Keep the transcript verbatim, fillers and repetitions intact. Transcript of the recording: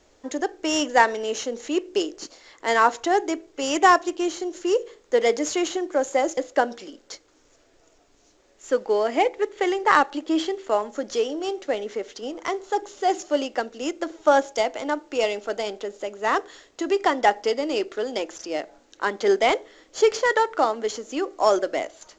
to the pay examination fee page, and after they pay the application fee, the registration process is complete. So go ahead with filling the application form for J E E Main twenty fifteen and successfully complete the first step in appearing for the entrance exam to be conducconducted in April next year. Until then, Shiksha dot com wishes you all the best.